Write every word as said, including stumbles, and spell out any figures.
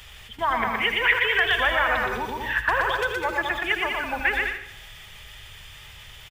اسمعوا من البلاد واحكي لنا شويه على الظروف. هل مش نسمعوا كشفياتهم في المباشر؟